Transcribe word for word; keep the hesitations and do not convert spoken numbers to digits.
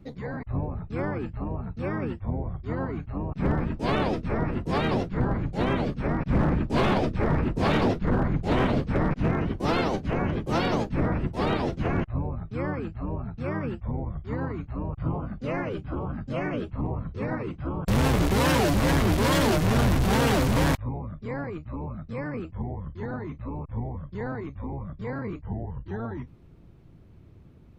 Yuri, Yuri, Yuri, Yuri, Yuri, Yuri, Yuri, Yuri, Yuri.